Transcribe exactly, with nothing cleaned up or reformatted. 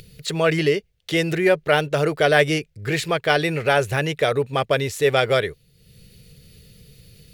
पचमढीले केन्द्रीय प्रान्तहरूका लागि ग्रीष्मकालीन राजधानीका रूपमा पनि सेवा गऱ्यो।